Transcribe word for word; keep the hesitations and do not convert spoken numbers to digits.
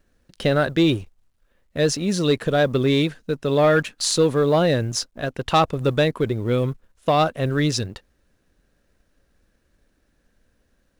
It cannot be. As easily could I believe that the large silver lions at the top of the banqueting room thought and reasoned.